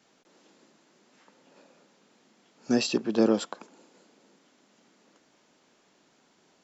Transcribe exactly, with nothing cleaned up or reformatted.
настя пидораска